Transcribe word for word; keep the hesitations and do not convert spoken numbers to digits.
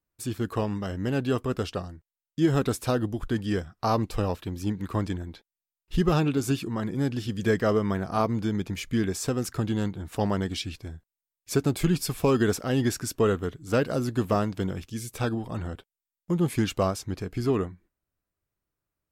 Herzlich willkommen bei Männer, die auf Bretter starren. Ihr hört das Tagebuch der Gier, Abenteuer auf dem siebten Kontinent. Hierbei handelt es sich um eine inhaltliche Wiedergabe meiner Abende mit dem Spiel des Seventh Continent in Form einer Geschichte. Es hat natürlich zur Folge, dass einiges gespoilert wird, seid also gewarnt, wenn ihr euch dieses Tagebuch anhört. Und nun viel Spaß mit der Episode.